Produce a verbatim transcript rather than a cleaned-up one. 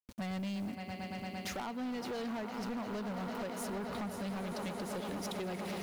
planning, traveling is really hard because we don't live in one place, so we're constantly having to make decisions to be like,